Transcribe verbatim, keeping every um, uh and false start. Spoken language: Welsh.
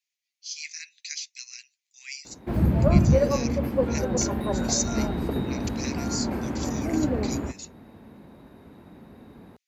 Hufen call Bilen oedd Gwyddor at Rhysau Mount Peres o'r ffordd cywydd.